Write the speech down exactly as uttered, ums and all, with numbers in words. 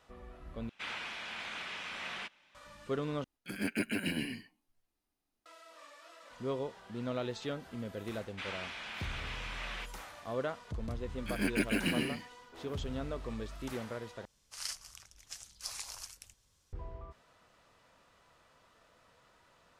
Con... Fueron unos... Luego vino la lesión y me perdí la temporada. Ahora, con más de cien partidos a la espalda, sigo soñando con vestir y honrar esta camiseta.